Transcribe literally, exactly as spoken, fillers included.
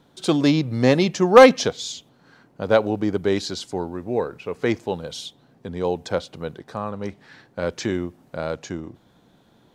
to lead many to righteousness. Uh, that will be the basis for reward. So faithfulness in the Old Testament economy uh, to, uh, to